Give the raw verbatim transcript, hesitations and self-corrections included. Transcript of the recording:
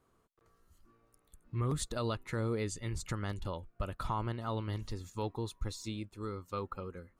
Most electro is instrumental, but a common element is vocals proceed through a vocoder.